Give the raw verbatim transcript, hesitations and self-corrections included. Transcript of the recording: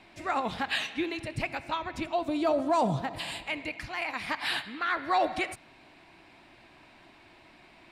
row. You need to take authority over your row and declare, my row gets